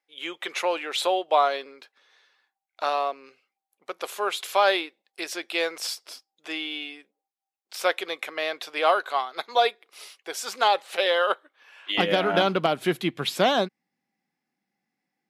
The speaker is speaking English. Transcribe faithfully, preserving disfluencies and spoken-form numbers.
you control your Soulbind. Um, but the first fight is against the second in command to the Archon. I'm like, this is not fair. Yeah. I got her down to about fifty percent.